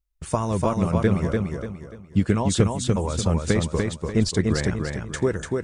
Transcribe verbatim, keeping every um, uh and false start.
Follow button on Vimeo. You can also follow us on Facebook, Instagram, Twitter.